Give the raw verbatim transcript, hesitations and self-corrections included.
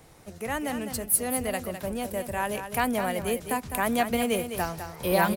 Grande annunciazione della compagnia teatrale Cagna Maledetta, Cagna Benedetta. E anche